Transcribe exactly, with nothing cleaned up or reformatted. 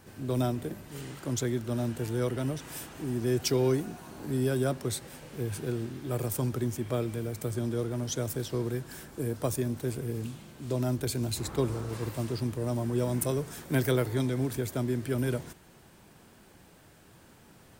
donante, conseguir donantes de órganos, y de hecho hoy día ya pues es el, la razón principal de la extracción de órganos se hace sobre eh, pacientes eh, donantes en asistolia. Por tanto es un programa muy avanzado en el que la región de Murcia es también pionera.